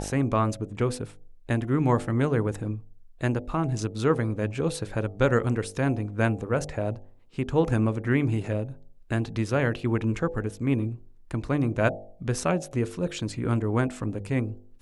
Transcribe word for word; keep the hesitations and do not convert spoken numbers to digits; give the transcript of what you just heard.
same bonds with Joseph, and grew more familiar with him. And upon his observing that Joseph had a better understanding than the rest had, he told him of a dream he had, and desired he would interpret its meaning, complaining that, besides the afflictions he underwent from the king,